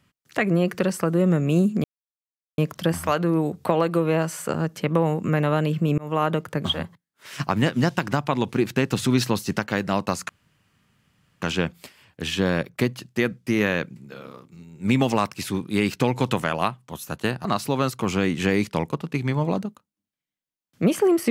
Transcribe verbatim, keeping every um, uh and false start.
Tak niektoré sledujeme my, niektoré sledujú kolegovia s tebou menovaných mimovládok, takže... A mňa, mňa tak napadlo pri, v tejto súvislosti taká jedna otázka, že, že keď tie, tie mimovládky sú, je ich toľkoto veľa v podstate, a na Slovensku, že, že je ich toľkoto tých mimovládok? Myslím si,